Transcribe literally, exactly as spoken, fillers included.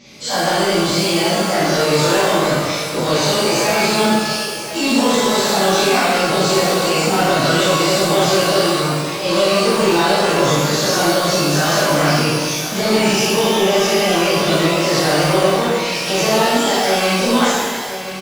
Saltar de limosina, tanto de sola como, como el sol de Skyson, y por supuesto esta noche abre un concierto que es Marco Antonio, que es un concierto en, en un evento privado, pero por supuesto están todos invitados a compartir. Del veinticinco de octubre al siete de noviembre, donde se sale por loco, que es el evento más